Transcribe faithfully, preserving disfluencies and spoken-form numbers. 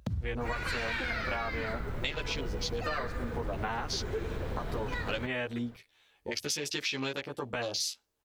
věnovat se právě nejlepšího ze světa, alespoň podle nás, a to Premier League. Jak jste si jistě všimli, tak je to bez